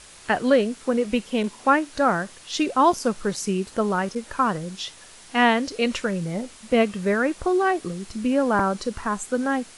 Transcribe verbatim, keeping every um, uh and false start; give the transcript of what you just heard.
At length, when it became quite dark, she also perceived the lighted cottage, and, entering it, begged very politely to be allowed to pass the night